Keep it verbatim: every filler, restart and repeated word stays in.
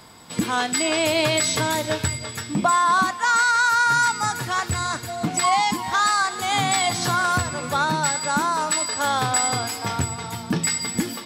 থানেশ্বর বারাম খানা যে থানেশ্বর বারাম খানা